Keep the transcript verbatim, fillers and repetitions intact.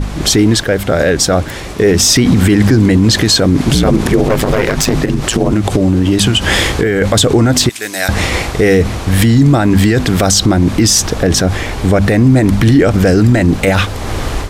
sceneskrifter, altså øh, se hvilket menneske, som, som jo refererer til den tornekronede Jesus. Øh, og så undertitlen er øh, Wie man wird, was man ist, altså hvordan man bliver, hvad man er.